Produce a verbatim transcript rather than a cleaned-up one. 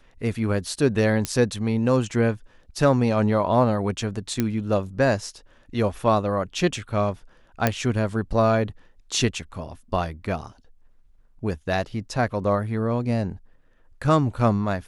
If you had stood there and said to me, Nozdrev, tell me on your honor which of the two you love best, your father or Chichikov, I should have replied, Chichikov, by God. With that he tackled our hero again. Come, come, my